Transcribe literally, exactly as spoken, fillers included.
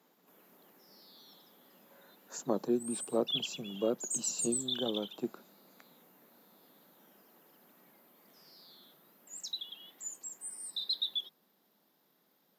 смотреть бесплатно синдбад и семь галактик.